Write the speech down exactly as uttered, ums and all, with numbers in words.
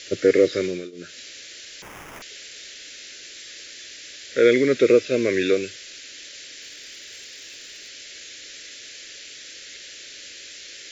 a terraza mamalona. En alguna terraza mamilona.